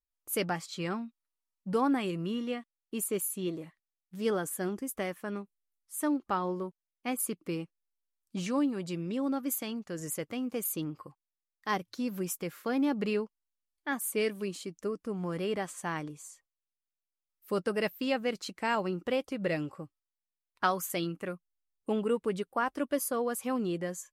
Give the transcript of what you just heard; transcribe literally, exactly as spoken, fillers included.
Sebastião, Dona Emília e Cecília, Vila Santo Stefano, São Paulo, S P. Junho de mil novecentos e setenta e cinco. Arquivo Stefânia Abril. Acervo Instituto Moreira Salles. Fotografia vertical em preto e branco. Ao centro, um grupo de quatro pessoas reunidas,